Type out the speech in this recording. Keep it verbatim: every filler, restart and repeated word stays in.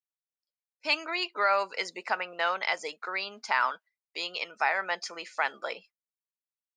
Pingree Grove is becoming known as a green town, being environmentally friendly.